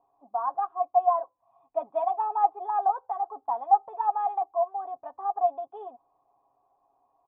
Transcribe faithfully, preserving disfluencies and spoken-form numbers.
బాగా హట్ అయ్యారు. ఇక జనగామ జిల్లాలో తనకు తలనొప్పిగా మారిన కొమ్మూరి ప్రతాప్ రెడ్డికి